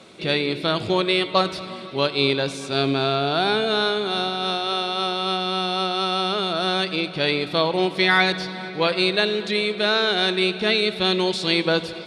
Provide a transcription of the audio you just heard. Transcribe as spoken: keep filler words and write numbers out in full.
كيف خلقت وإلى السماء كيف رفعت وإلى الجبال كيف نصبت